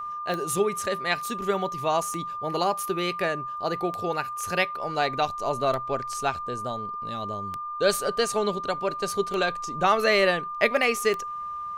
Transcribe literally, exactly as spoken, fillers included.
En zoiets geeft mij echt superveel motivatie. Want de laatste weken had ik ook gewoon echt schrik. Omdat ik dacht, als dat rapport slecht is, dan... Ja, dan... Dus het is gewoon een goed rapport. Het is goed gelukt. Dames en heren, ik ben Acid.